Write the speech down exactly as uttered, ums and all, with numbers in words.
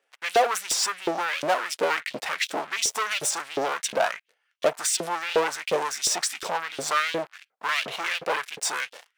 But that was the Civil War, and that was very contextual. We still have the Civil War today. Like the Civil War was, okay, there's a sixty kilometer zone right here, but if it's a